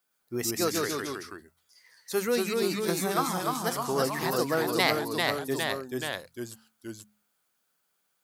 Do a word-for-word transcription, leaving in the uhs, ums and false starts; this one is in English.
do a skill tree. So it's really, so really, really, really, oh, oh, that's cool. Like, you have to learn that, that, that, that. There's, there's, there's